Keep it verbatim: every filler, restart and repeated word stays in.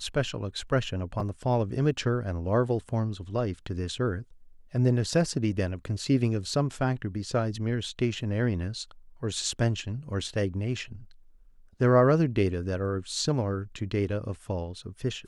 special expression upon the fall of immature and larval forms of life to this earth, and the necessity then of conceiving of some factor besides mere stationariness, or suspension, or stagnation. There are other data that are similar to data of falls of fishes.